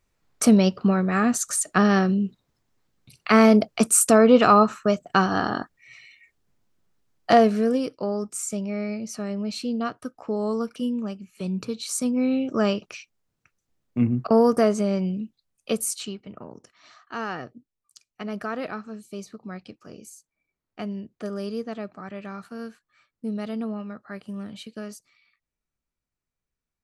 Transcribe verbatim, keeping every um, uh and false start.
to make more masks. Um, and it started off with uh, a really old singer sewing machine, not the cool looking like vintage singer, like Hmm. old as in it's cheap and old. Uh, and I got it off of Facebook Marketplace. And the lady that I bought it off of, we met in a Walmart parking lot. And she goes,